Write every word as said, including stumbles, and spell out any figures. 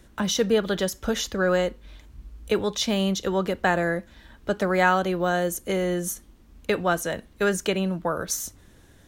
I should be able to just push through it. It will change. It will get better. But the reality was, is it wasn't. It was getting worse.